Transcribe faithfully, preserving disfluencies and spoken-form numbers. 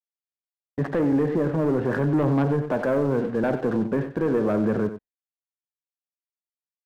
Esta iglesia es uno de los ejemplos más destacados del arte rupestre de Valderretache.